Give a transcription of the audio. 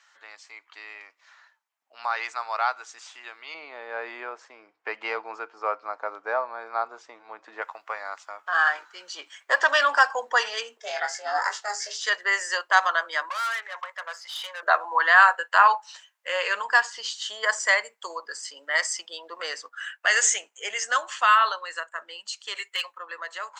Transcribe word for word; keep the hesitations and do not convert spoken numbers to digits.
assim, porque uma ex-namorada assistia a minha, e aí eu, assim, peguei alguns episódios na casa dela, mas nada, assim, muito de acompanhar, sabe? Ah, entendi. Eu também nunca acompanhei inteiro, assim, acho que eu assistia, às vezes eu tava na minha mãe, minha mãe tava assistindo, eu dava uma olhada e tal. É, eu nunca assisti a série toda, assim, né, seguindo mesmo. Mas, assim, eles não falam exatamente que ele tem um problema de autismo.